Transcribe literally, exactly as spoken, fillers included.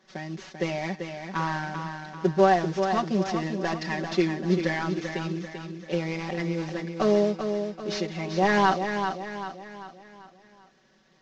friends there. Um, the boy I was talking to at that time too lived around the same area, and he was like, oh, we should hang out.